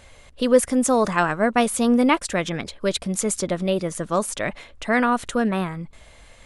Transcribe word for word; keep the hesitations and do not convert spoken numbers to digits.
He was consoled, however, by seeing the next regiment, which consisted of natives of Ulster, turn off to a man.